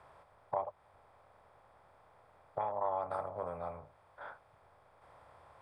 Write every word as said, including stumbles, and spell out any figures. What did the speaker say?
あ、ああ、なるほど、なるほど。